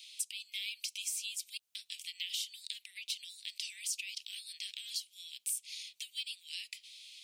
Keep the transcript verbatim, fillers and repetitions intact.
It's been named this year's winner of the National Aboriginal and Torres Strait Islander Art Awards. The winning work,